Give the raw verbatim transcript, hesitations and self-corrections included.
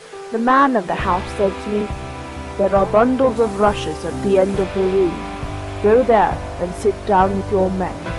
The man of the house said to me, "There are bundles of rushes at the end of the room. Go there and sit down with your men."